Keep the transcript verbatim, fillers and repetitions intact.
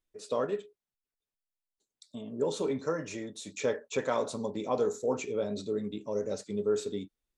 started. And we also encourage you to check check out some of the other Forge events during the Autodesk University